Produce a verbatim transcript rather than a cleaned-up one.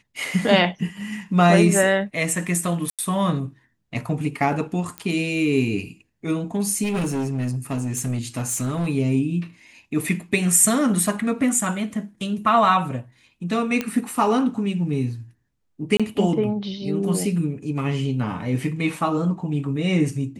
É, pois Mas é. essa questão do sono é complicada porque eu não consigo, às vezes, mesmo fazer essa meditação, e aí eu fico pensando, só que meu pensamento é em palavra. Então eu meio que fico falando comigo mesmo o tempo todo. Eu não Entendi. consigo imaginar. Aí eu fico meio falando comigo mesmo